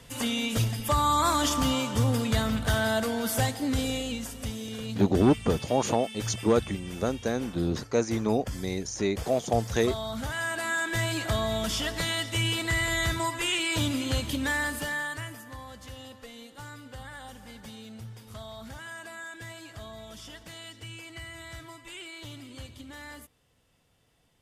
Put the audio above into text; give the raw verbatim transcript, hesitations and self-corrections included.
Le groupe Tranchant exploite une vingtaine de casinos, mais s'est concentré